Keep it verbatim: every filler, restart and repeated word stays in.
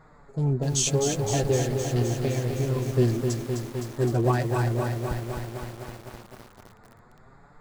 The short heather and bare hill bent, and the white eye